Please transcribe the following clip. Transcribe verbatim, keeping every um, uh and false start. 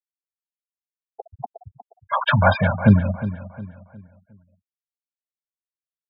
걱정마세요.